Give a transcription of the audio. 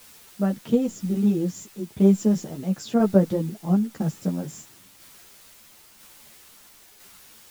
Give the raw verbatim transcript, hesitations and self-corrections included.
but Case believes it places an extra burden on customers.